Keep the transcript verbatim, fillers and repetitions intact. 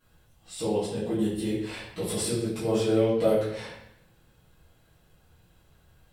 jsou vlastně jako děti, to, co si vytvořil, tak